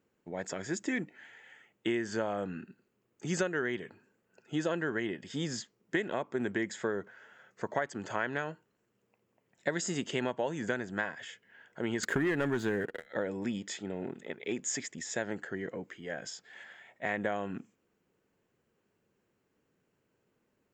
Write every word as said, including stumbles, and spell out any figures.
White Sox. This dude is um, he's underrated. He's underrated. He's been up in the bigs for, for quite some time now. Ever since he came up, all he's done is mash. I mean, his career numbers are, are elite, you know, an eight sixty-seven career O P S. And um,